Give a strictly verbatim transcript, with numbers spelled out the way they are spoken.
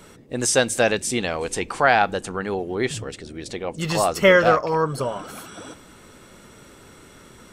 In the sense that it's, you know, it's a crab that's a renewable resource because we just take it off the claws. You just tear their arms off.